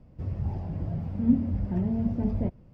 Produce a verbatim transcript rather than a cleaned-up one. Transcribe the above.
嗯，好像要下载。